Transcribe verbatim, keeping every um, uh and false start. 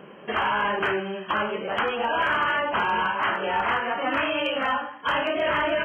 나는 하게 되니까 아기야 아기야 편이가 아기 되라요